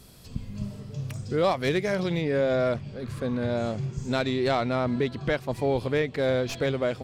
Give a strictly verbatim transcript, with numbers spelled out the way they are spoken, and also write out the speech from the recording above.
Ja, weet ik eigenlijk niet. Uh, ik vind uh, na, die, ja, na een beetje pech van vorige week uh, spelen wij